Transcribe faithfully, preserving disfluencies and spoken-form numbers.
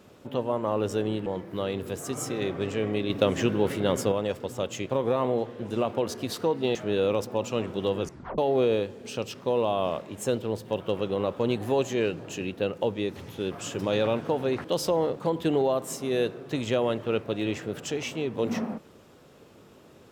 ale remont na inwestycje. Będziemy mieli tam źródło finansowania w postaci programu dla Polski Wschodniej. Musimy rozpocząć budowę szkoły, przedszkola i centrum sportowego na Ponikwodzie, czyli ten obiekt przy Majerankowej. To są kontynuacje tych działań, które podjęliśmy wcześniej, bądź